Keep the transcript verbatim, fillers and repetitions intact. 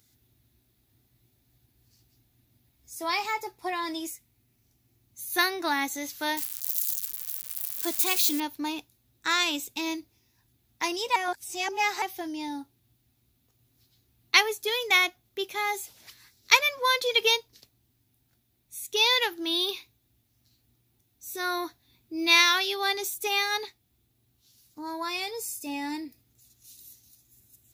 So I had to put on these sunglasses for protection of my eyes, and I need to see from you. I was doing that because I didn't want you to get scared of me. So now you understand? Oh, I understand.